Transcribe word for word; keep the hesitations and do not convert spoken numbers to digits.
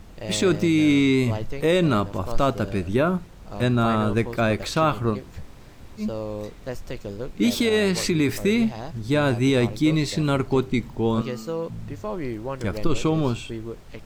Είσαι ότι ένα από αυτά τα παιδιά, ένα δεκαεξάχρονο, είχε συλληφθεί για διακίνηση ναρκωτικών. Και αυτός όμως